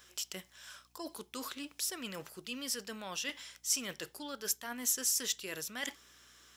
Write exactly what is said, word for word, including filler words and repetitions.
Колко тухли са ми необходими, за да може синята кула да стане със същия размер,